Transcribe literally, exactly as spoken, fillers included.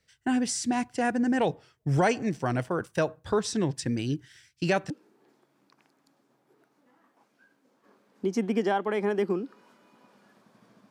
And I was smack dab in the middle, right in front of her. It felt personal to me. He got the... নিচের দিকে যাওয়ার পরে এখানে দেখুন